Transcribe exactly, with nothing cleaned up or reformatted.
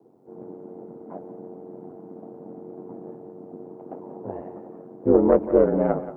Doing much better now.